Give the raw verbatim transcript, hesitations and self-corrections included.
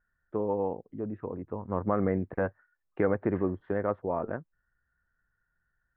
io di solito, normalmente, che io metto in riproduzione casuale,